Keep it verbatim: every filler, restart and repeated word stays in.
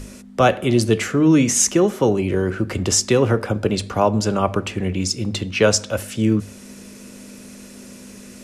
But it is the truly skillful leader who can distill her company's problems and opportunities into just a few